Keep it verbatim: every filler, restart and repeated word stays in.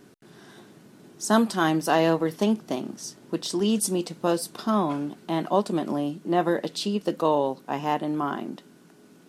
Sometimes I overthink things, which leads me to postpone and ultimately never achieve the goal I had in mind.